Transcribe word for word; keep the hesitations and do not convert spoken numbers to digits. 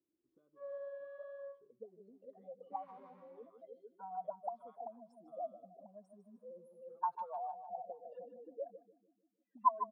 Yeah, we did that already. Uh, that's also Taylor season, and Taylor season is, after all, my favorite thing to do. How are you?